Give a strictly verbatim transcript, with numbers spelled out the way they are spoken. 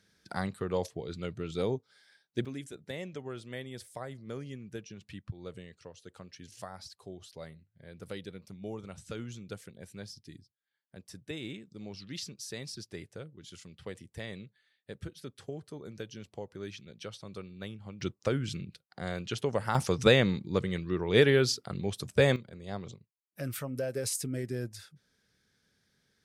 anchored off what is now Brazil. They believe that then there were as many as five million indigenous people living across the country's vast coastline, uh, divided into more than a thousand different ethnicities. And today, the most recent census data, which is from twenty ten, it puts the total indigenous population at just under nine hundred thousand, and just over half of them living in rural areas, and most of them in the Amazon. And from that estimated